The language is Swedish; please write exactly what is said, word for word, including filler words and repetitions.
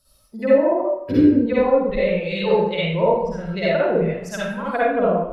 Ja, jag gjorde det en gång och sen blev det ju. Sen får man själv då